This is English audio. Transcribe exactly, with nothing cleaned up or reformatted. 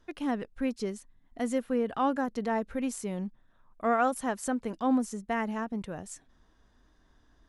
Cabot preaches as if we had all got to die pretty soon, or else have something almost as bad happen to us.